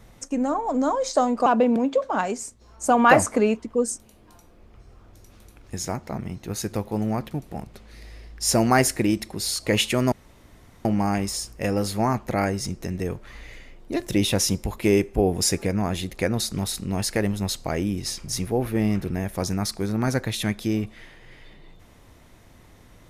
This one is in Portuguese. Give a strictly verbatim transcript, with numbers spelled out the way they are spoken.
que não, não estão, sabem muito mais, são mais então, críticos. Exatamente, você tocou num ótimo ponto. São mais críticos, questionam mais, elas vão atrás, entendeu? E é triste assim, porque, pô, você quer, a gente quer, nós, nós, nós queremos nosso país desenvolvendo, né, fazendo as coisas, mas a questão é que